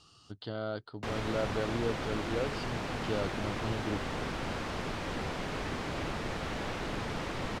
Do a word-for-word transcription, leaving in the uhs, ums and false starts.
Queda como en la realidad, realidad, sino que queda como con el grupo.